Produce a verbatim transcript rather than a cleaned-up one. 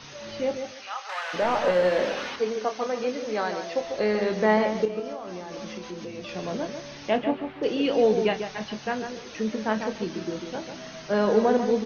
şey yapıyor da e, senin kafana gelir yani çok e, be, beğeniyorum yani bu şekilde yaşamanı. Yani çok çok da iyi oldu gerçekten çünkü sen çok iyi biliyorsun. E, umarım bu